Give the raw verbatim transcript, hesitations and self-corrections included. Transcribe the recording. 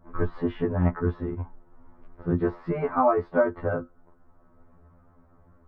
precision accuracy. So just see how I start to